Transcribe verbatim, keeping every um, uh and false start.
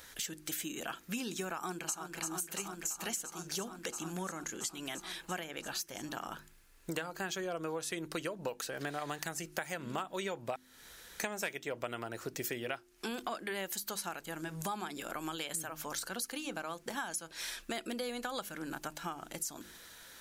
sjuttiofyra vill göra andra saker än stressa till jobbet i morgonrusningen var evigaste en dag. Det har kanske att göra med vår syn på jobb också. Jag menar, om man kan sitta hemma och jobba kan man säkert jobba när man är sjuttiofyra. Mm, och det förstås har att göra med vad man gör om man läser och forskar och skriver och allt det här. Så, men, men det är ju inte alla förunnat att ha ett sånt